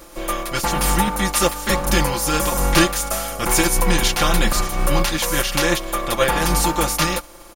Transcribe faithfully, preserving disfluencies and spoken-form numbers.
Wärst du Freepizza fick, den du selber pickst? Erzählst mir, ich kann nix und ich wär schlecht, dabei rennt sogar Snee